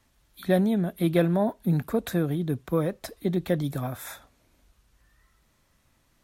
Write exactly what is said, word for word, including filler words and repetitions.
Il anime également une coterie de poètes et de calligraphes.